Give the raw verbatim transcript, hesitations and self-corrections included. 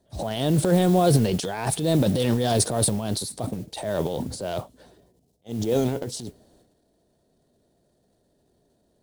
plan for him was, and they drafted him, but they didn't realize Carson Wentz was fucking terrible. So, and Jalen Hurts is